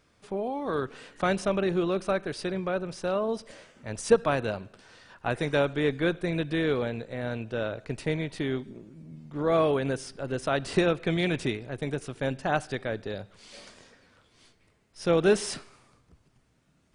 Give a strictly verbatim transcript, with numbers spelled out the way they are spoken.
for, or find somebody who looks like they're sitting by themselves and sit by them. I think that would be a good thing to do, and, and uh, continue to grow in this, uh, this idea of community. I think that's a fantastic idea. So this